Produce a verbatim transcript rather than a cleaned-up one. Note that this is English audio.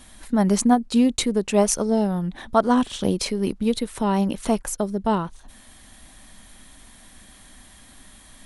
Movement is not due to the dress alone, but largely to the beautifying effects of the bath.